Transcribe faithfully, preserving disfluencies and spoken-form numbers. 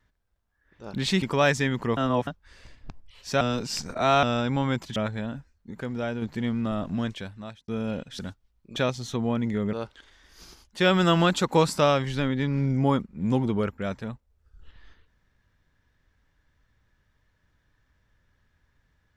Да. Реших Николай вземи крок на нов. Сега а, имаме три чаха. Викам дай да отидем на Мънча, нашата щера. Част са свободни географи. Да. Отиваме на Мънча Коста, виждам един мой много добър приятел.